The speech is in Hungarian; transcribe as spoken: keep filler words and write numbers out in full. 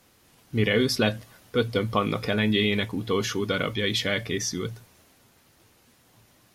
Mire ősz lett, Pöttöm Panna kelengyéjének utolsó darabja is elkészült.